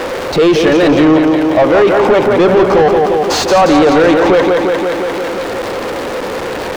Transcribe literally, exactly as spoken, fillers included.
and do a very quick biblical study, a very quick